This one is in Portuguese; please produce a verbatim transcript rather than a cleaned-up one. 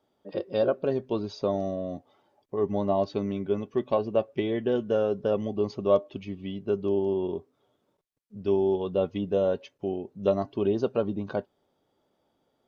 É- Era para reposição hormonal, se eu não me engano, por causa da perda da, da mudança do hábito de vida do, do da vida, tipo, da natureza para a vida em cativeiro.